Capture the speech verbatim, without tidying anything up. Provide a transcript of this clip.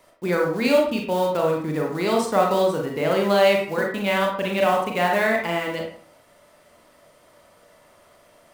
We are real people going through the real struggles of the daily life, working out, putting it all together, and